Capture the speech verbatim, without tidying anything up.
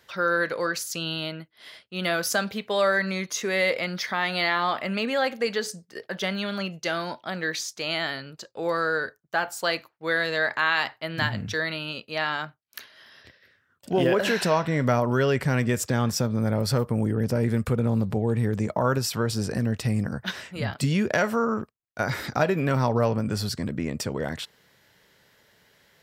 heard or seen. You know, some people are new to it and trying it out, and maybe like they just genuinely don't understand, or that's like where they're at in that mm-hmm. journey. Yeah. Well, yeah. What you're talking about really kind of gets down to something that I was hoping we were, I even put it on the board here, the artist versus entertainer. Yeah. Do you ever, uh, I didn't know how relevant this was going to be until we actually